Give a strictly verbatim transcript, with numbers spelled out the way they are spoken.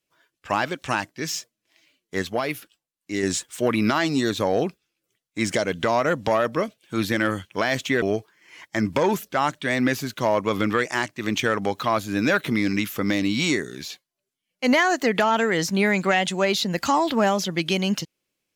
private practice. His wife is forty-nine years old. He's got a daughter, Barbara, who's in her last year. And both Doctor and Missus Caldwell have been very active in charitable causes in their community for many years. And now that their daughter is nearing graduation, the Caldwells are beginning to